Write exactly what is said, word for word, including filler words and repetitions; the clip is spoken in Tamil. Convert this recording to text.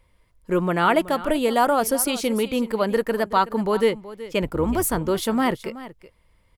ரொம்ப நாளைக்கு அப்புறம் எல்லாரும் அசோசியேஷன் மீட்டிங்க்கு வந்திருக்கிறத பாக்கும்போது எனக்கு ரொம்ப சந்தோஷமா இருக்கு.